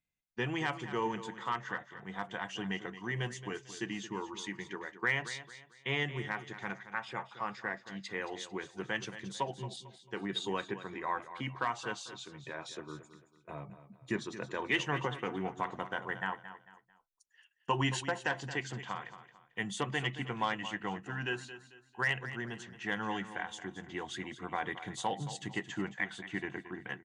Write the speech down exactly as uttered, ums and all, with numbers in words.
Then we have to go into contracting. We have to actually make agreements with cities who are receiving direct grants, and we have to kind of hash out contract details with the bench of consultants that we have selected from the R F P process, assuming D A S ever um, gives us that delegation request, but we won't talk about that right now. But we expect that to take some time. And something to keep in mind as you're going through this, grant agreements are generally faster than D L C D provided consultants to get to an executed agreement.